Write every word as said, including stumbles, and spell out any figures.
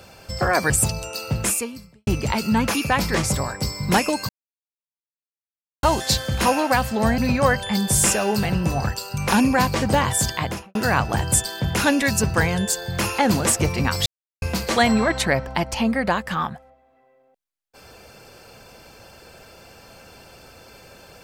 Forever. Save big at Nike Factory Store, Michael Coach, Polo Ralph Lauren New York, and so many more. Unwrap the best at Tanger Outlets. Hundreds of brands, endless gifting options. Plan your trip at Tanger dot com.